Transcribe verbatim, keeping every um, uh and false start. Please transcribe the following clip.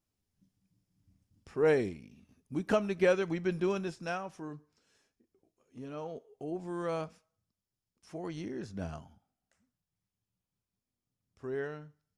Pray. We come together. We've been doing this now for, you know, over uh, four years now. Prayer